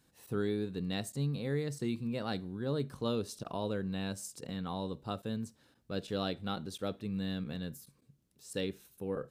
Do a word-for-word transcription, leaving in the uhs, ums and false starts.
through the nesting area, so you can get like really close to all their nests and all the puffins, but you're like not disrupting them, and it's safe for